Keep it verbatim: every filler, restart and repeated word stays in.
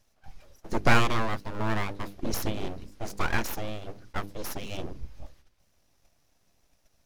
The title of the model of P C is the S C of P C.